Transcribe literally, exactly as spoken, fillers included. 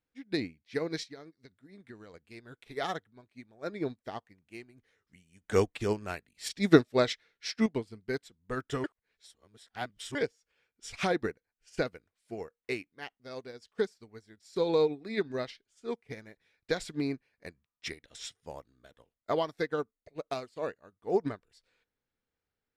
Judy, Jonas Young, The Green Gorilla Gamer, Chaotic Monkey, Millennium Falcon Gaming, Ryuko Kill ninety, Stephen Flesh, Strubles and Bits, Berto, Sam Smith, Hybrid seven four eight, Matt Valdez, Chris the Wizard, Solo, Liam Rush, Silk Cannon, Decimine, and Jadus Von Metal. I want to thank our, uh, sorry, our gold members.